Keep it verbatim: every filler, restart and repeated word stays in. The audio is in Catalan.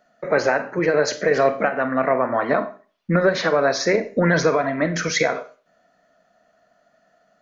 pesat pujar després al prat amb la roba molla no deixava de ser un esdeveniment social.